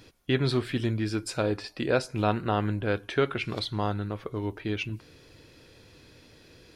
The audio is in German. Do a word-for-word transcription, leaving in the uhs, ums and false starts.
Ebenso fiel in diese Zeit die ersten Landnahmen der türkischen Osmanen auf europäischen Boden.